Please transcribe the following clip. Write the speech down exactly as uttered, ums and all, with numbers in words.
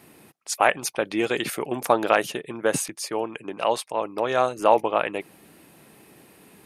Zweitens plädiere ich für umfangreiche Investitionen in den Ausbau neuer, sauberer Energiequellen.